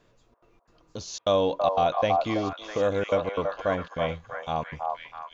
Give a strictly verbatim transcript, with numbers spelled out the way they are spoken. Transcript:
So, uh, thank you for whoever pranked me. Um,